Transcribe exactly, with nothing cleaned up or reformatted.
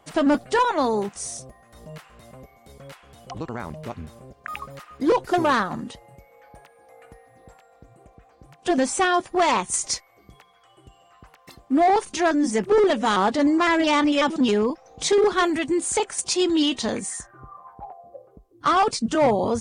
For McDonald's. Look around button. Look around. To the southwest. North Drunza Boulevard and Mariani Avenue, two hundred sixty meters. Outdoors.